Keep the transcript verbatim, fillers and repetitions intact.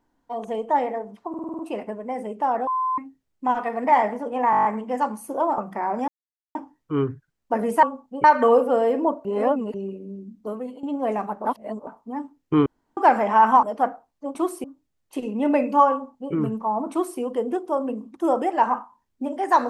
Ờ, giấy tờ là không chỉ là cái vấn đề giấy tờ đâu, mà cái vấn đề ví dụ như là những cái dòng sữa mà quảng cáo nhé. Ừ. Bởi vì sao? Vì sao đối với một cái người, đối với những người làm hoạt động nhé, ừ. không cần phải hà họ nghệ thuật một chút xíu, chỉ như mình thôi, ừ. mình có một chút xíu kiến thức thôi, mình thừa biết là họ những cái dòng